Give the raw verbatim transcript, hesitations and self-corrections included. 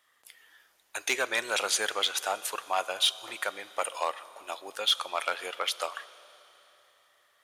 Antigament les reserves estaven formades únicament per or, conegudes com a reserves d'or.